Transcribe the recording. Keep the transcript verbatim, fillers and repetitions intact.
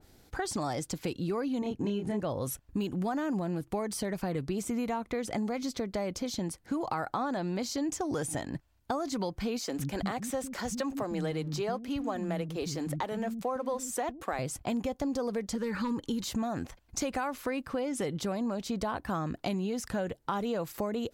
Personalized to fit your unique needs and goals. Meet one-on-one with board-certified obesity doctors and registered dietitians who are on a mission to listen. Eligible patients can access custom-formulated G L P one medications at an affordable set price and get them delivered to their home each month. Take our free quiz at join mochi dot com and use code audio forty